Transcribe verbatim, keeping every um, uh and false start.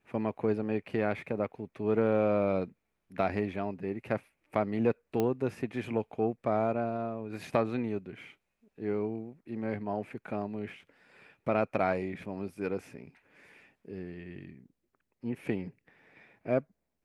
Foi uma coisa meio que acho que é da cultura da região dele, que a família toda se deslocou para os Estados Unidos. Eu e meu irmão ficamos para trás, vamos dizer assim. E, enfim,